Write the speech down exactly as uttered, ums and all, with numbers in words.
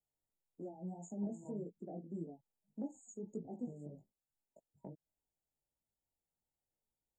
يعني عشان بس آه. تبقى كبيرة، بس وبتبقى تحفة.